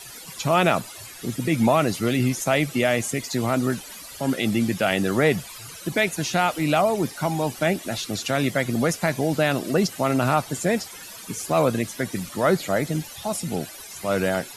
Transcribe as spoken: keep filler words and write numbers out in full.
China was the big miners, really. He saved the A S X two hundred from ending the day in the red. The banks were sharply lower, with Commonwealth Bank, National Australia Bank and Westpac all down at least one point five percent. The slower than expected growth rate and possible slowdown